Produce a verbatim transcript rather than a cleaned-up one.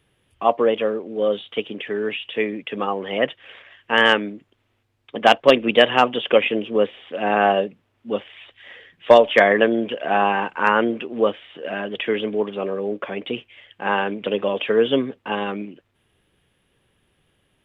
operator was taking tours to, to Malin Head. Um, at that point, we did have discussions with uh, with Falch Ireland uh, and with uh, the tourism board on our own county, um, Donegal Tourism. Um,